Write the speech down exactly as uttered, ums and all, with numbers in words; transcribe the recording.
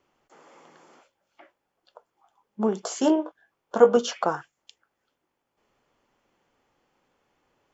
мультфильм про бычка